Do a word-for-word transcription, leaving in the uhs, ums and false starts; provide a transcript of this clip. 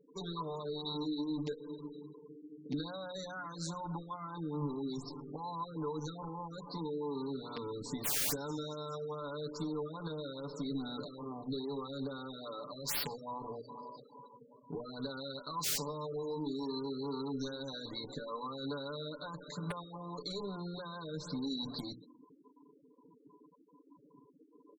الغيب لا يعزب عنه مثقال ذرة في السماوات ولا في الأرض ولا أصغر ولا أصغر من ذلك ولا أكبر إلا في كتاب